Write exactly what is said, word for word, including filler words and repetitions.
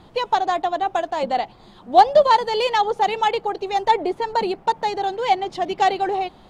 ಸತ್ಯ ಪರದಾಟವನ್ನ ಪಡ್ತಾ ಇದ್ದಾರೆ. ಒಂದು ವಾರದಲ್ಲಿ ನಾವು ಸರಿ ಮಾಡಿ ಕೊಡ್ತೀವಿ ಅಂತ ಡಿಸೆಂಬರ್ ಇಪ್ಪತ್ತೈದರಂದು ಎನ್ಎಚ್ ಅಧಿಕಾರಿಗಳು